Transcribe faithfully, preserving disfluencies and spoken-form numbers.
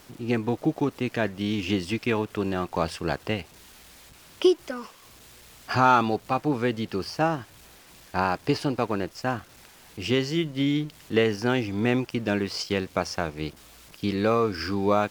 Il y a beaucoup de côtés qui dit Jésus qui est retourné encore sur la terre. Qui t'en? Ah, mon papa pouvait dire tout ça. Ah, personne ne peut connaître ça. Jésus dit, les anges même qui dans le ciel pas savaient, qui leur joie